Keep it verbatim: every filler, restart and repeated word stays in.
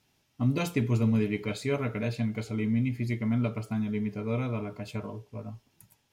Ambdós tipus de modificació requereixen que s'elimini físicament la pestanya limitadora de la caixa Rolclore.